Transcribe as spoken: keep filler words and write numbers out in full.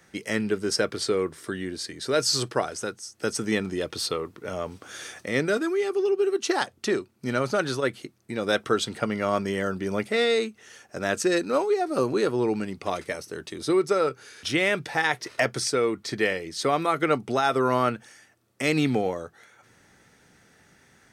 the end of this episode for you to see. So that's a surprise. That's that's at the end of the episode. Um, and uh, then we have a little bit of a chat, too. You know, it's not just like, you know, that person coming on the air and being like, hey, and that's it. No, we have a we have a little mini podcast there, too. So it's a jam-packed episode today. So I'm not going to blather on anymore.